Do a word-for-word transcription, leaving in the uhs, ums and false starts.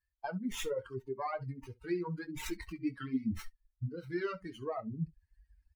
every circle is divided into three hundred sixty degrees, and as the Earth is round,